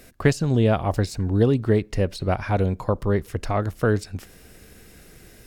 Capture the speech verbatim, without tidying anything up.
Chris and Leah offer some really great tips about how to incorporate photographers and